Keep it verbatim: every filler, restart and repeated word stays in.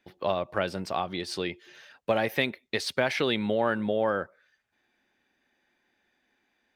uh, presence, obviously. But I think especially more and more